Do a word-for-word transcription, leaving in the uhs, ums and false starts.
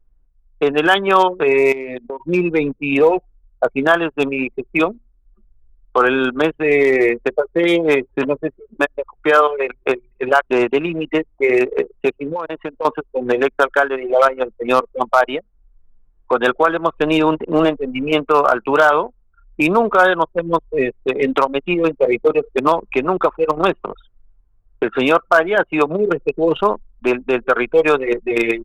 En el año eh, dos mil veintidós, a finales de mi gestión, por el mes de, de pasé, este, no sé si me he copiado el, el, el acto de, de límites que eh, se firmó en ese entonces con el exalcalde de Illabaña, el señor Juan Paria, con el cual hemos tenido un, un entendimiento alturado y nunca nos hemos este, entrometido en territorios que no que nunca fueron nuestros. El señor Paria ha sido muy respetuoso del, del territorio de, de,